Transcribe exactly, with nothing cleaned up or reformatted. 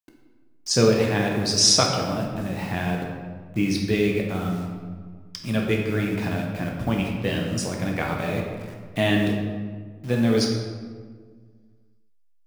So it had, it was a succulent, and it had these big, um, you know, big green kind of kind of pointy fins like an agave, and then there was